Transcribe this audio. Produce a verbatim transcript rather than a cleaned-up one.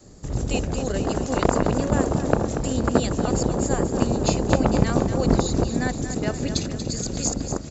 Ты дура и курица, поняла? Ты нет, нет спеца, ты ничего не находишь, и надо тебя вычеркнуть из списка.